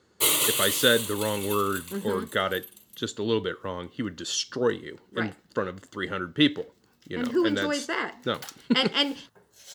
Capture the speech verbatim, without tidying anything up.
if I said the wrong word mm-hmm. or got it just a little bit wrong, he would destroy you right. in front of three hundred people. You and know? who and enjoys that? No. and and